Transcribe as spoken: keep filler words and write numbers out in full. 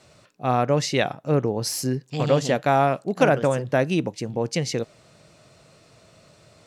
啊 Russia 俄罗斯，哦 Russia 跟乌克兰当然台语目前无正式